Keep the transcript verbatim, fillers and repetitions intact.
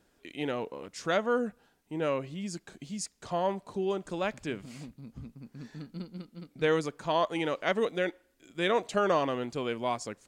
you know, uh, Trevor, you know, he's a, he's calm, cool, and collective. There was a calm, you know, everyone they they don't turn on him until they've lost like